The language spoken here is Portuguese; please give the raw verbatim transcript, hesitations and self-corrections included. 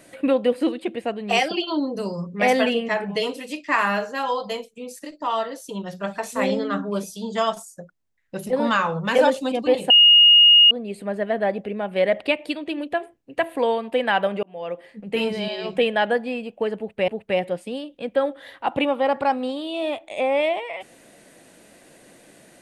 Meu Deus, eu não tinha pensado nisso. É lindo, mas É para ficar lindo. dentro de casa ou dentro de um escritório, assim, mas para ficar saindo na rua Gente, assim, nossa, eu eu fico não, mal. Mas eu eu não acho muito tinha bonito. pensado nisso, mas é verdade, primavera. É porque aqui não tem muita, muita flor, não tem nada onde eu moro. Não tem, eh, não Entendi. tem nada de, de coisa por perto, por perto assim. Então, a primavera pra mim é, é